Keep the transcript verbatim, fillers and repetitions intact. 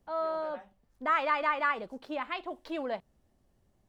เออได้ได้ได้ได้เดี๋ยวกูเคลียร์ให้ทุกคิวเลย